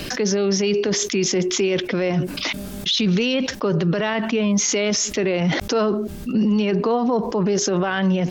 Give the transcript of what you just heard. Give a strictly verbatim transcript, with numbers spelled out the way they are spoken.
zauzetosti za cerkve, živeti kot bratje in sestre, to njegovo povezovanje,